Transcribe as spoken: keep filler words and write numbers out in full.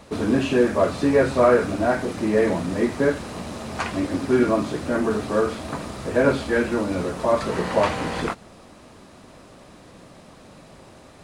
It was initiated by C S I of Monaco, P A on May fifth and completed on September the first, ahead of schedule and at a cost of approximately six